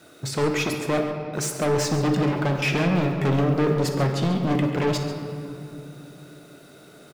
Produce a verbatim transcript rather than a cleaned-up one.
Сообщество стало свидетелем окончания периода деспотии и репрессий.